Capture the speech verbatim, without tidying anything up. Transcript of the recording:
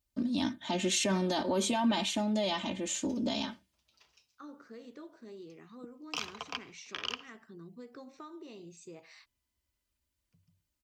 怎么样？还是生的？我需要买生的呀，还是熟的呀？哦，可以，都可以。然后，如果你要是买熟的话，可能会更方便一些。